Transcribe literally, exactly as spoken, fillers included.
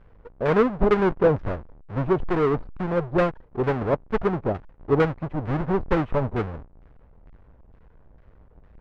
অনেক ধরনের ক্যান্সার, বিশেষ করে অস্থিমজ্জা এবং রক্তকণিকা এবং কিছু দীর্ঘস্থায়ী সংক্রমণ।